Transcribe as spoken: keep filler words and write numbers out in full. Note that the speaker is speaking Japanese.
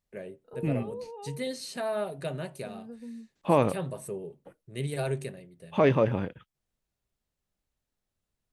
ぐらい。だからもう自転車がなきゃ、そのキャンバスを練り歩けないみたいな。はいはいはい。